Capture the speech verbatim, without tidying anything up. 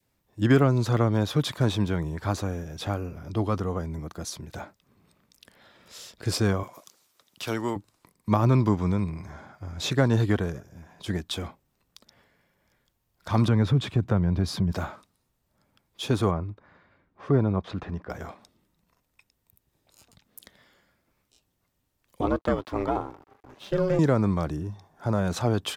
이별한 사람의 솔직한 심정이 가사에 잘 녹아들어가 있는 것 같습니다. 글쎄요, 결국 많은 부분은 시간이 해결해 주겠죠. 감정에 솔직했다면 됐습니다. 최소한 후회는 없을 테니까요. 어느 때부턴가 힐링이라는 말이 하나의 사회